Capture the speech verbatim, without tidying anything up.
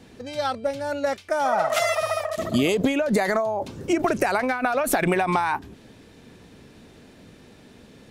ఇది అర్థం కాని లెక్క. ఏపీలో జగన్, ఇప్పుడు తెలంగాణలో షర్మిలమ్మ.